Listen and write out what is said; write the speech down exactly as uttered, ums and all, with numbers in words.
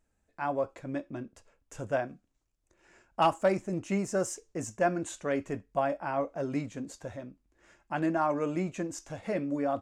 our commitment to them. Our faith in Jesus is demonstrated by our allegiance to him. And in our allegiance to him, we are